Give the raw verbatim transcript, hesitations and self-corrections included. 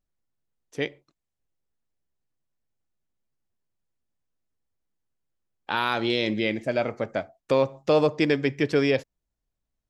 Sí. Ah, bien, bien, esa es la respuesta. Todos, todos tienen veintiocho días.